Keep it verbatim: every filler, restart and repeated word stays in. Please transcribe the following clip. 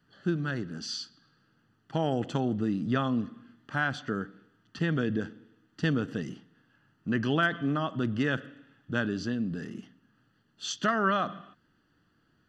Who made us? Paul told the young pastor, timid Timothy, neglect not the gift that is in thee. Stir up